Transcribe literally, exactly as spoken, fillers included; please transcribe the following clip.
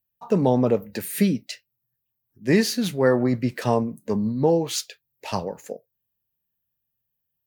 the moment of defeat, this is where we become the most powerful.